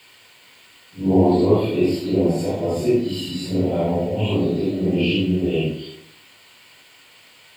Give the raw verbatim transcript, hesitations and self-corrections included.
Morozov fait-il un certain scepticisme à l'encontre des technologies numériques.